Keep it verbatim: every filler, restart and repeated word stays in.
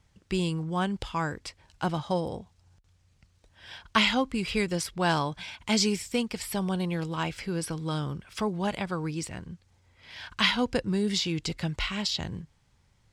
being one part of a whole. I hope you hear this well as you think of someone in your life who is alone for whatever reason. I hope it moves you to compassion.